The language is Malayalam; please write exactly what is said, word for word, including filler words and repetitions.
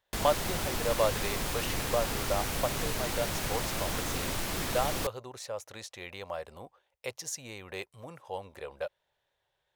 മധ്യ ഹൈദരാബാദിലെ ബഷീർബാഗിലുള്ള ഫത്തേ മൈദാൻ സ്പോർട്സ് കോംപ്ലക്സിൽ ലാൽ ബഹദൂർ ശാസ്ത്രി സ്റ്റേഡിയമായിരുന്നു എച്ച് സി എയുടെ മുൻ ഹോം ഗ്രൗണ്ട്.